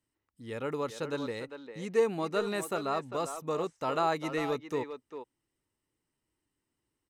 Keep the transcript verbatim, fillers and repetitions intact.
ಎರಡ್ ವರ್ಷದಲ್ಲೇ ಇದೇ ಮೊದಲ್ನೇ ಸಲ ಬಸ್ ಬರೋದ್ ತಡ ಆಗಿದೆ ಇವತ್ತು.